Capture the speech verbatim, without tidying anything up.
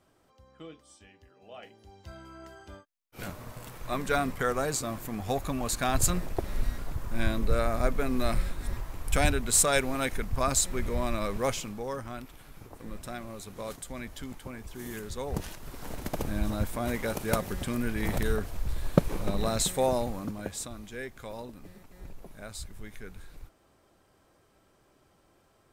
could save your life. Yeah. I'm John Paradise. I'm from Holcomb, Wisconsin, and uh, I've been uh, trying to decide when I could possibly go on a Russian boar hunt from the time I was about twenty-two, twenty-three years old. And I finally got the opportunity here uh, last fall when my son Jay called and asked if we could